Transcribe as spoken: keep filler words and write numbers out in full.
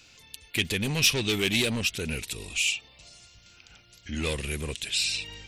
que tenemos o deberíamos tener todos: los rebrotes.